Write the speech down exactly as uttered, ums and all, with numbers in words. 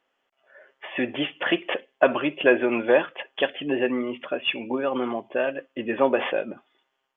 Ce district abrite la zone verte, quartier des administrations gouvernementales et des ambassades.